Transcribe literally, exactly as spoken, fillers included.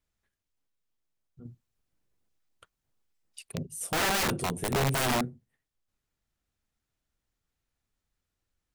確かにそうなると全然